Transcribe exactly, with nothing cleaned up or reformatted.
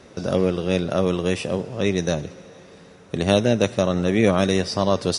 أو الغل أو الغش أو غير ذلك. لهذا ذكر النبي عليه الصلاة والسلام